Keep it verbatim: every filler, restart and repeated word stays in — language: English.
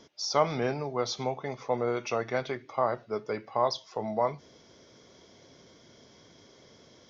Some men were smoking from a gigantic pipe that they passed from one